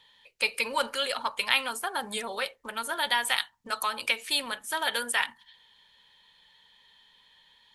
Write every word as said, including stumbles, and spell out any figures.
cái cái nguồn tư liệu học tiếng Anh nó rất là nhiều ấy, và nó rất là đa dạng, nó có những cái phim mà rất là đơn giản.